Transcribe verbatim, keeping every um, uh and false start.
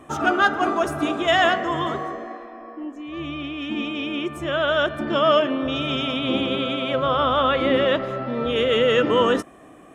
На двор гости едут, дитятко милое, небось.